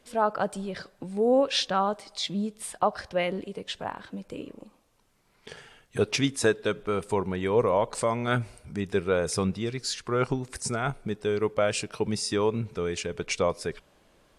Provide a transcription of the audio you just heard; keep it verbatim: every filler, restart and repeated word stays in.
Frage an dich, wo steht die Schweiz aktuell in den Gesprächen mit der E U? Ja, die Schweiz hat etwa vor einem Jahr angefangen, wieder Sondierungsgespräche aufzunehmen mit der Europäischen Kommission. Da ist eben die Staatssekretärin